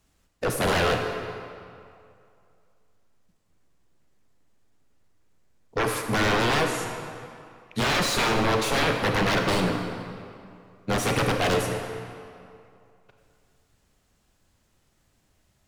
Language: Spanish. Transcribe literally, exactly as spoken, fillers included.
Estaría bien. Uf, buenos días. Yo soy mucho de tomar vino. No sé qué te parece.